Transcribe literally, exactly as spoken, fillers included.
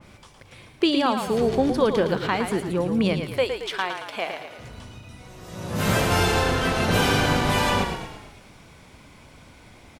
必要服务工作者的孩子有免费 Child Care。